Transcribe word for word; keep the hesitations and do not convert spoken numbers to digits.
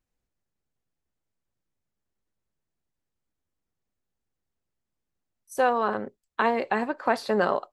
So um, I, I have a question though.